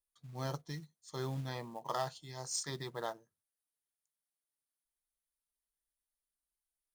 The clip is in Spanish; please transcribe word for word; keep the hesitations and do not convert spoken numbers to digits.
Su muerte fue una hemorragia cerebral.